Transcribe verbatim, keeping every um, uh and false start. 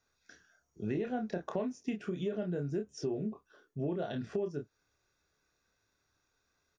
Während der konstituierenden Sitzung wurde ein Vorsitzender